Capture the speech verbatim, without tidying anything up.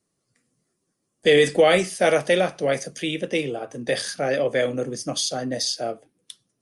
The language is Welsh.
Fe fydd gwaith ar adeiladwaith y prif adeilad yn dechrau o fewn yr wythnosau nesaf.